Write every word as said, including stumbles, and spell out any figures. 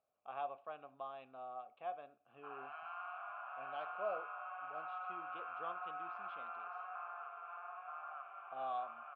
I have a friend of mine, uh, Kevin, who, and I quote, wants to get drunk and do sea shanties. Um,